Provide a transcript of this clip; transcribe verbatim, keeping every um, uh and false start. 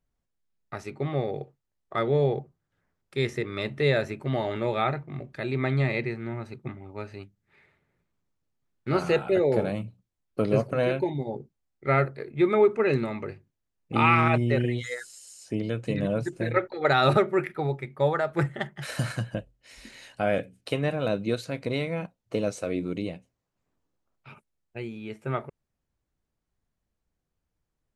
así como algo que se mete así como a un hogar, como qué alimaña eres, ¿no? Así como algo así. No sé, Ah, pero caray. Pues le se voy a escucha poner. como raro. Yo me voy por el nombre. Ah, te Y ríes. sí le Y dijiste atinaste. perro cobrador porque como que cobra, pues. A ver, ¿quién era la diosa griega de la sabiduría? Ay, este me acuerdo.